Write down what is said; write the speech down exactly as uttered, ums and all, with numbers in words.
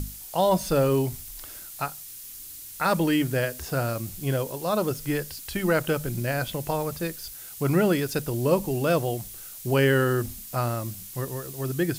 also, I, I believe that, um, you know, a lot of us get too wrapped up in national politics when really it's at the local level where, um, where, where, where the biggest